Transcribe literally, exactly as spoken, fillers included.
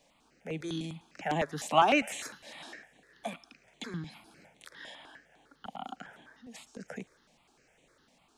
Maybe, can I have the slides? uh, just a quick